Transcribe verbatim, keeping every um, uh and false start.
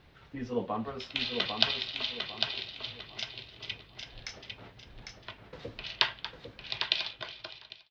These little bumpers, these little bumpers, these little bumpers.